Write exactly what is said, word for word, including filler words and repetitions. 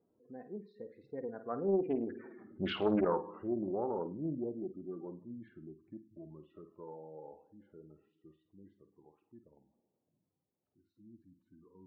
me üldse eksisteerime planeedil, mis hoiab elu alal nii järjepideval viisil, et kipume seda iseenesest mõistetavaks pidama.